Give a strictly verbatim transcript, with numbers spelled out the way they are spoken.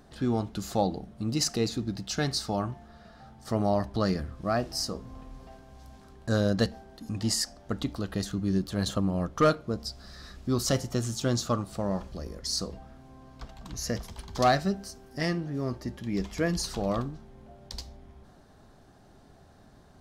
we want to follow. In this case will be the transform from our player, right? So uh, that in this particular case will be the transform of our truck, but we will set it as a transform for our player. So we set it to private, and we want it to be a transform